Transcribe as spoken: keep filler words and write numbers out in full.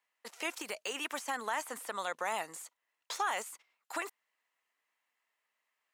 fifty to eighty percent less than similar brands. Plus, Quince